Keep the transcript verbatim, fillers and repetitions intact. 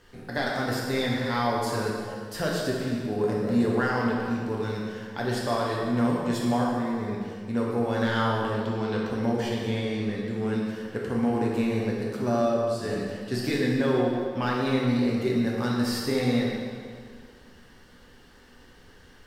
I got to understand how to touch the people and be around the people. And I just started, you know, just marketing and, you know, going out and doing the promotion game and doing the promoter game at the clubs and just getting to know Miami and getting to understand